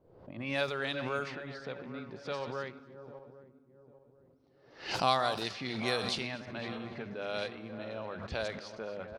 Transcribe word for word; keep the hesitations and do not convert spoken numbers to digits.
Any other anniversaries that we need to celebrate? All right, if you get a chance, maybe you could uh, email or text uh,